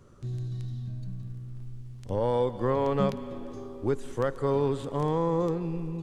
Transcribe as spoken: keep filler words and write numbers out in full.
All grown up with freckles on